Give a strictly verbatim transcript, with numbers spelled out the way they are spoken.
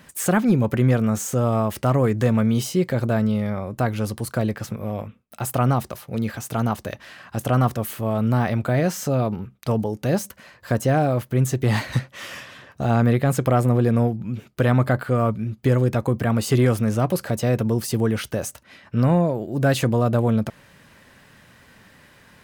Сравнимо примерно с второй демо-миссией, когда они также запускали космо... астронавтов, у них астронавты, астронавтов на эм ка эс, то был тест, хотя, в принципе, американцы праздновали, ну, прямо как первый такой прямо серьезный запуск, хотя это был всего лишь тест. Но удача была довольно...